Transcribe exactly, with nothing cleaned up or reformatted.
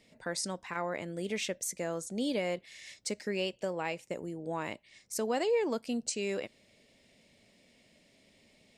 personal power and leadership skills needed to create the life that we want. So whether you're looking to